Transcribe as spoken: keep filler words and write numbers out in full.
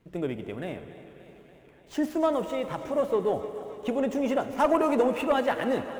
등급이기 때문에 실수만 없이 다 풀었어도 기본의 충실한 사고력이 너무 필요하지 않은